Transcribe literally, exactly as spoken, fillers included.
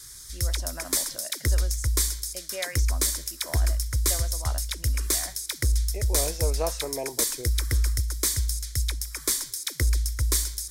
you were so amenable to it, because it was a very small group of people, and it, there was a lot of community there. It was. I was also amenable to it.